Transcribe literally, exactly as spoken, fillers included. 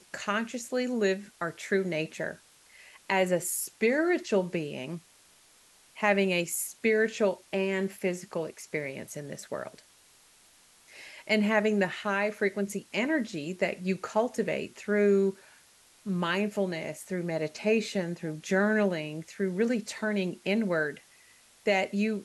consciously live our true nature. As a spiritual being, having a spiritual and physical experience in this world. And having the high frequency energy that you cultivate through mindfulness, through meditation, through journaling, through really turning inward, that you